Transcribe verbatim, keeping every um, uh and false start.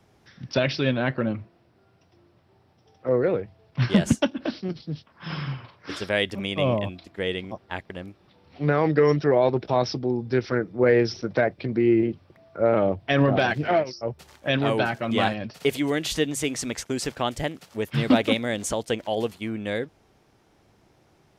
It's actually an acronym. Oh, really? Yes. It's a very demeaning oh. and degrading acronym. Now I'm going through all the possible different ways that that can be. Uh, and we're uh, back. Oh. And we're oh, back on yeah. my end. If you were interested in seeing some exclusive content with Nearby Gamer insulting all of you nerd,